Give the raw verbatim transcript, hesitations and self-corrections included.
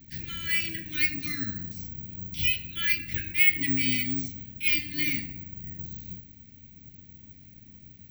Mind my words, keep my commandments, and live.